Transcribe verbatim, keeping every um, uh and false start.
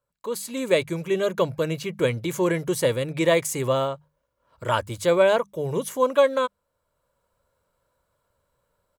कसली vacuum cleaner कंपनीची twenty four into seven गिरायक सेवा? रातीच्या वेळार कोणूच फोन काडना.